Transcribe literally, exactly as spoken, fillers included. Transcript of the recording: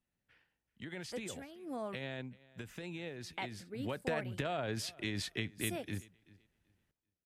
you're going to steal. The train will and the thing is, is what that does is it, it, it